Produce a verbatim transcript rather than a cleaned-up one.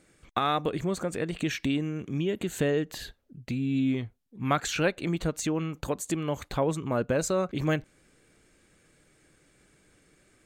Aber ich muss ganz ehrlich gestehen, mir gefällt die Max Schreck-Imitation trotzdem noch tausendmal besser. Ich meine,